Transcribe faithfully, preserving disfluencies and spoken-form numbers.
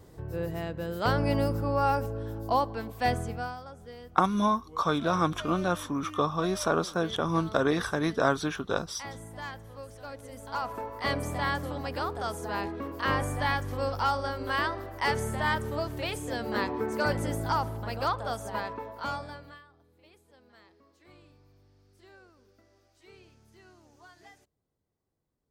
We hebben lang genoeg gewacht op een festival als dit. اما کایلا همچنان در فروشگاه‌های سراسر جهان برای خرید عرضه شده است. Af. M staat voor mijn kant als zwaar. A staat voor allemaal. F staat voor vissen maar. Scouts is af, mijn kant als zwaar. Allemaal vissen maar. three, two, three, two, one, let's